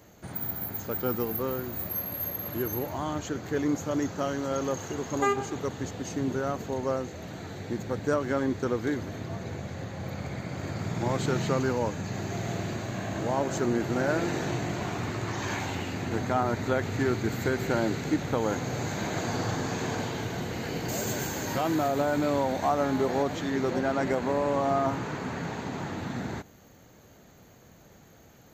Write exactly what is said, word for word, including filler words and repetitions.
יצחק לדרברג, יבואה של כלים סניטריים, היה לה אפילו חנות בשוק הפשפשים ביפו, ואז מתפתח גם עם תל אביב, כמו שאפשר לראות. וואו של מבנה, וכאן אקלקטיות יפהפה עם קיפקלה. כאן מעלינו אלן ברוטשילד, הבניין הגבוה,